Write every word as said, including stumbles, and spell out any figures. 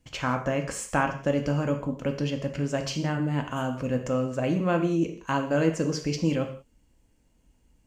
začátek, start tady toho roku, protože teprve začínáme a bude to zajímavý a velice úspěšný rok.